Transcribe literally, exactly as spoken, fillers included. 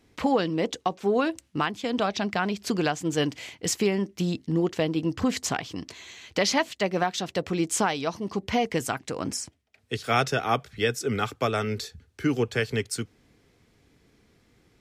Polen mit, obwohl manche in Deutschland gar nicht zugelassen sind. Es fehlen die notwendigen Prüfzeichen. Der Chef der Gewerkschaft der Polizei, Jochen Kopelke, sagte uns: Ich rate ab, jetzt im Nachbarland Pyrotechnik zu